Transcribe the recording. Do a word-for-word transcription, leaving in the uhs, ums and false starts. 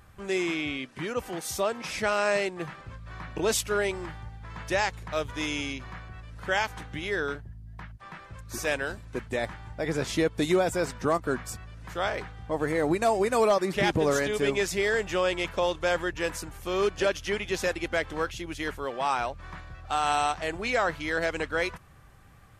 The beautiful sunshine, blistering deck of the Craft Beer Center. The deck, like it's a ship. The U S S Drunkards. That's right. Over here, we know we know what all these Captain people are Stubing into. Captain Stubing is here, enjoying a cold beverage and some food. Judge Judy just had to get back to work. She was here for a while, uh, and we are here having a great